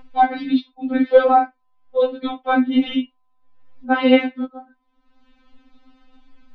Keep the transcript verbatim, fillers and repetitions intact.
Paga de bicho com dois foi lá, outro que eu paguei. Na época.